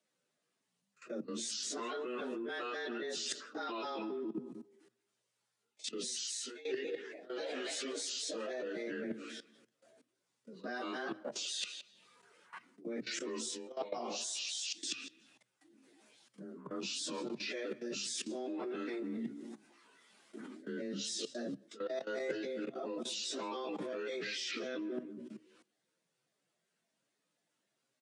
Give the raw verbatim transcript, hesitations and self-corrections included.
The Son of Man is come to seek and to save that which was lost. The subject this morning is a day of salvation.